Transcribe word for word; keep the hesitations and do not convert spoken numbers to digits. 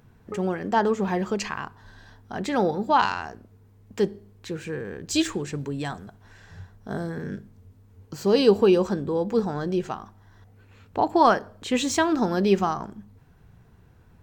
中国人大多数还是喝茶啊、呃，这种文化的就是基础是不一样的，嗯，所以会有很多不同的地方，包括其实相同的地方，